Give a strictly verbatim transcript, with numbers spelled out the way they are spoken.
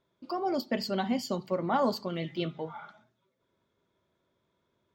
Cómo los personajes son formados con el tiempo.